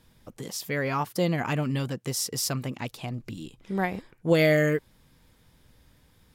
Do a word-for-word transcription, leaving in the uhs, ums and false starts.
this very often, or I don't know that this is something I can be. Right. Where